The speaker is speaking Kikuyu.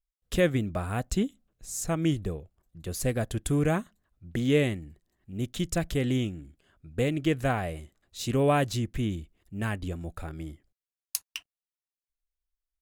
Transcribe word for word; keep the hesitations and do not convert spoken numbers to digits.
Kevin Bahati, Samido, Josega Tutura, Bien, Nikita Keling, Ben Githae, Shirowa G P, Nadia Mukami.